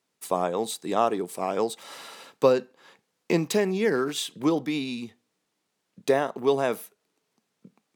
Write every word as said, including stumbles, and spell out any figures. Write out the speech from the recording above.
files, the audio files, but in ten years we'll be down, we'll have